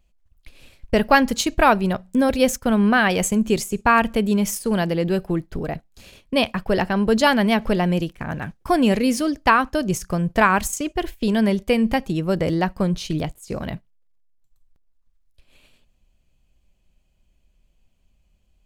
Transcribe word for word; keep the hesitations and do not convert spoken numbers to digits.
Per quanto ci provino, non riescono mai a sentirsi parte di nessuna delle due culture, né a quella cambogiana né a quella americana, con il risultato di scontrarsi perfino nel tentativo della conciliazione.